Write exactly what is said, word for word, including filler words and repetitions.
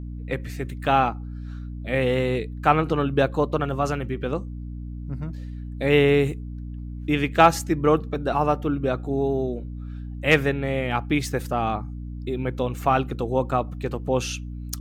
επιθετικά ε, κάναν τον Ολυμπιακό, τον ανεβάζαν επίπεδο. Mm-hmm. Ε, ειδικά στην πρώτη πεντάδα του Ολυμπιακού έδαινε απίστευτα με τον Φαλ και το walk-up και το πώς